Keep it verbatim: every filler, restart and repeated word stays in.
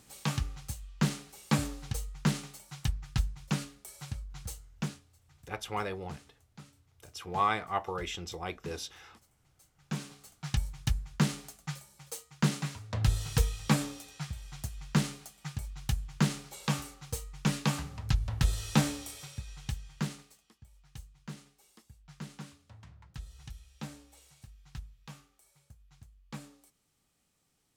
That's why they want it. That's why operations like this